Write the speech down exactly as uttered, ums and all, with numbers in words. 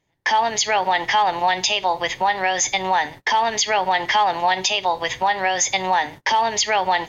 Columns row one column one table with one rows and one. Columns row one column one table with one rows and one. Columns row one